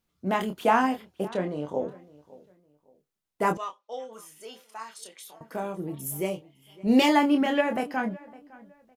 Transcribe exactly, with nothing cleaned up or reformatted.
Marie-Pierre est un héros. D'avoir osé faire ce que son cœur lui disait. Mélanie Miller avec un